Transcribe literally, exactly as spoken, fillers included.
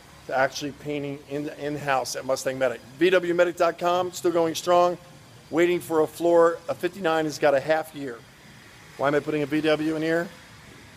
to actually painting in, in-house at Mustang Medic. V W medic dot com, still going strong. Waiting for a floor. A fifty-nine has got a half year. Why am I putting a V W in here?